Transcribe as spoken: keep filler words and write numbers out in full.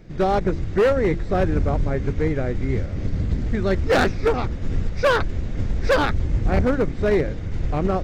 Doc is very excited about my debate idea. He's like, yes, shock, shock, shock. I heard him say it. I'm not